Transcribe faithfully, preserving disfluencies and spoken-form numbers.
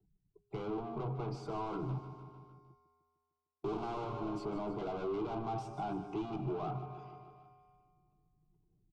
que un profesor una vez mencionó que la bebida más antigua